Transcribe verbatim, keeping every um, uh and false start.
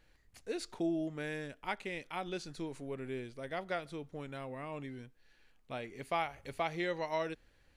It's cool, man. I can't. I listen to it for what it is. Like I've gotten to a point now where I don't even like if I if I hear of an artist.